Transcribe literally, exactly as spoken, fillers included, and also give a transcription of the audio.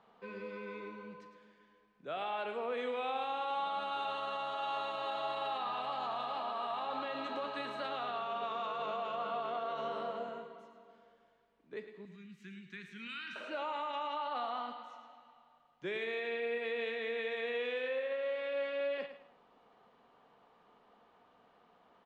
Dar voi oameni botezați, de cuvânt sunteți lăsați de